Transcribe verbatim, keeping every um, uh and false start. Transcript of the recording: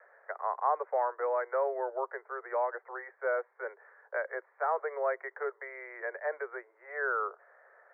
on the Farm Bill. I know we're working through the August recess, and uh, it's sounding like it could be an end of the year